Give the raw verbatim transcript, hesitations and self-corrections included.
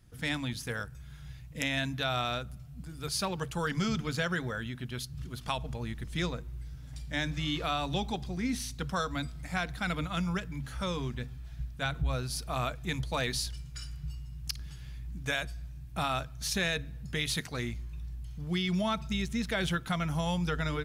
families there. And uh, the celebratory mood was everywhere. You could just, it was palpable, you could feel it. And the uh, local police department had kind of an unwritten code that was uh, in place that uh, said basically, we want these, these guys are coming home, they're going to